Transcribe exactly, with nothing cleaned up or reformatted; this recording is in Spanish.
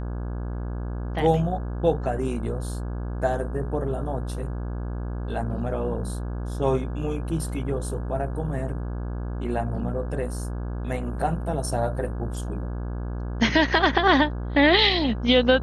Dale. Como bocadillos tarde por la noche. La número dos, soy muy quisquilloso para comer. Y la número tres, me encanta la saga Crepúsculo. Yo no